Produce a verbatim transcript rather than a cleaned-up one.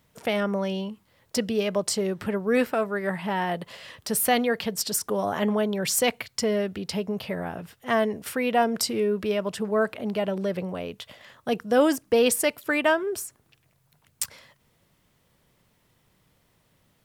family, to be able to put a roof over your head, to send your kids to school, and when you're sick, to be taken care of, and freedom to be able to work and get a living wage. Like those basic freedoms